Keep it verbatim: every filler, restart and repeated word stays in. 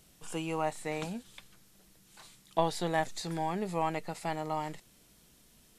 of the U S A. Also left to mourn Veronica Fenelon and